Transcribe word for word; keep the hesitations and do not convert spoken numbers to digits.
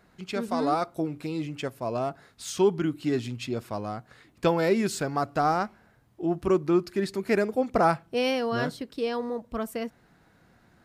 A gente ia uhum. falar, com quem a gente ia falar, sobre o que a gente ia falar. Então é isso, é matar o produto que eles estão querendo comprar. É, eu né? acho que é um processo